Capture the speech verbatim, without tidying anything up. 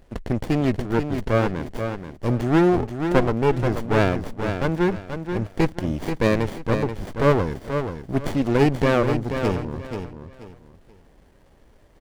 and continued to rip his garments, and drew from amid his rags a hundred and fifty Spanish double pistoles, which he laid down on the table.